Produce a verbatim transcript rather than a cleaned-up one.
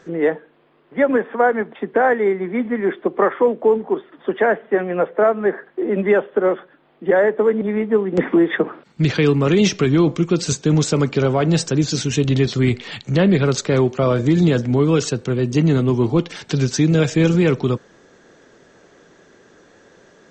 где мы с вами читали или видели, что прошел конкурс с участием иностранных инвесторов. Я этого не видел и не слышал. Михаил Марыніч привёў прыклад сістэму самакіравання сталіцы суседняй Літвы. Днямі гарадская ўправа Вільні адмовілася ад правядзення на Новы год традыцыйнага феерверку.